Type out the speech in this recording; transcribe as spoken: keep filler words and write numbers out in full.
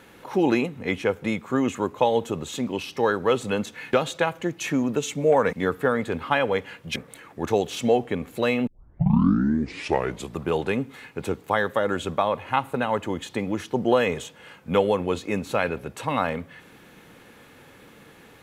Cooley, H F D crews were called to the single-story residence just after two this morning near Farrington Highway. We're told smoke and flames sides of the building. It took firefighters about half an hour to extinguish the blaze. No one was inside at the time.